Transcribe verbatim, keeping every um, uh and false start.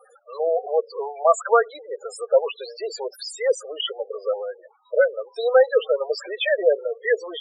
Ну, вот Москва гибнет из-за того, что здесь вот все с высшим образованием. Правильно? Ну, ты не найдешь, наверное, москвича реально без высшего